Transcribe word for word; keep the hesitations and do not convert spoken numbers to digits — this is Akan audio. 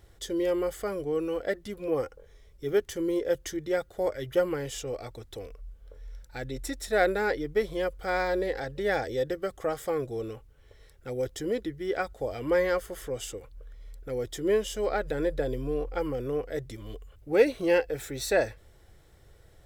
tumi amafango no edi mu a yebetumi atu de akɔ adwaman so akoton. Ade titira na yebehia paa ne ade a yede bekora fango no, na watumi de bi akɔ aman afoforo so, na watumi nso adane dane mu ama no adi mu. We hia efrise